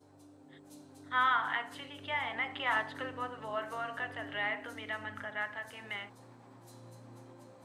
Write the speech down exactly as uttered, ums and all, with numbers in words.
हाँ, एक्चुअली क्या है ना कि आजकल बहुत वॉर-वॉर का चल रहा है, तो मेरा मन कर रहा था कि मैं